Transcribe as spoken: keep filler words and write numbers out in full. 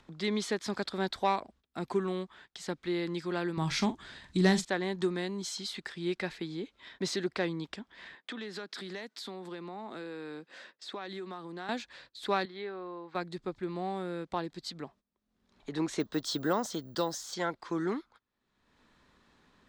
Dès mille sept cent quatre-vingt-trois, un colon qui s'appelait Nicolas le Marchand, il a installé un domaine ici, sucrier, caféier, mais c'est le cas unique. Hein. Tous les autres îlettes sont vraiment euh, soit liées au marronnage, soit liées aux vagues de peuplement euh, par les petits blancs. Et donc ces petits blancs, c'est d'anciens colons ?